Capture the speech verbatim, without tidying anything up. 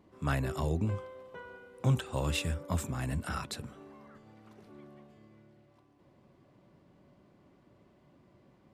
meine Augen und horche auf meinen Atem.